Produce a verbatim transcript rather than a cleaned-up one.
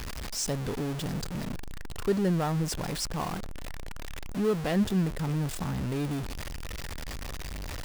said the old gentleman, twiddling round his wife's card. "You are bent on becoming a fine lady."